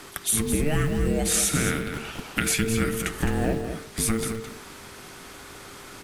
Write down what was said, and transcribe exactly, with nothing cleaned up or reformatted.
The more and more sad as he left her that